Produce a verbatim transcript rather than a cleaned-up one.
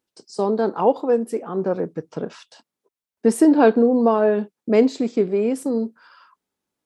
sondern auch, wenn sie andere betrifft. Wir sind halt nun mal menschliche Wesen